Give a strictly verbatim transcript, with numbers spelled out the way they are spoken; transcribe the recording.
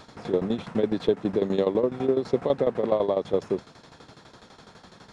profesioniști, medici epidemiologi, se poate apela la această